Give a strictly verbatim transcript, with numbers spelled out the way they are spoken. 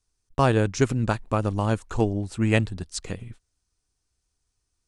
Spider, driven back by the live coals, re-entered its cave.